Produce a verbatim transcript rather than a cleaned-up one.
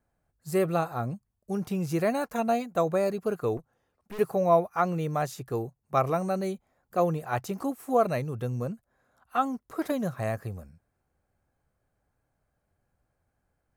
जेब्ला आं उनथिं जिरायना थानाय दावबायारिफोरखौ बिरखंआव आंनि मासिखौ बारलांनानै गावनि आथिंखौ फुवारनाय नुदोंमोन, आं फोथायनो हायाखैमोन!